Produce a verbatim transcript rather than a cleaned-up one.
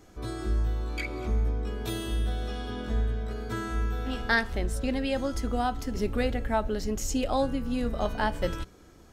Athens. You're gonna be able to go up to the Great Acropolis and see all the view of Athens.